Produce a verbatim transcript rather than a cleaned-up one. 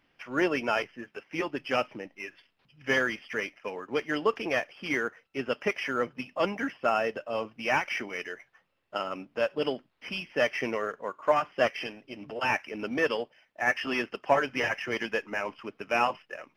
really nice is the field adjustment is very straightforward. What you're looking at here is a picture of the underside of the actuator. Um, that little T section or, or cross section in black in the middle actually is the part of the actuator that mounts with the valve stem.